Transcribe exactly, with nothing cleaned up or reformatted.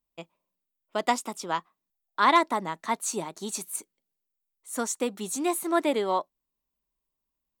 私たちは新たな価値や技術、そしてビジネスモデルを